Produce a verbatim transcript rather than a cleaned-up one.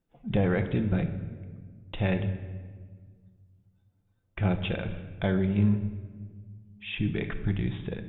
Directed by Ted Kotcheff. Irene Shubik produced it.